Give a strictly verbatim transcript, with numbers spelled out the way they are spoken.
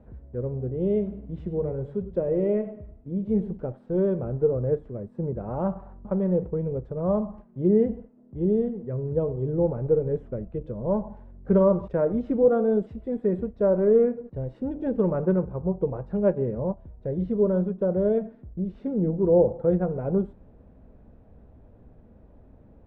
여러분들이 이십오라는 숫자의 이진수 값을 만들어낼 수가 있습니다. 화면에 보이는 것처럼 일, 일, 영, 영, 일로 만들어낼 수가 있겠죠. 그럼 자 이십오라는 십진수의 숫자를 자 십육진수로 만드는 방법도 마찬가지예요. 자 이십오라는 숫자를 이 십육으로 더 이상 나눌 수